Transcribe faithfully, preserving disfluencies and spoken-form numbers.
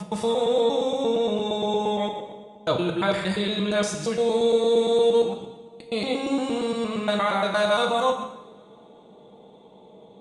أو العهد المسجور إن عذاب ربك